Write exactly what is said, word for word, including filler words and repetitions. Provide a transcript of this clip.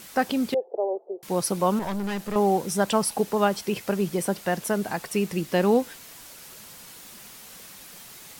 Takým tiež spôsobom. On najprv začal skupovať tých prvých desať percent akcií Twitteru.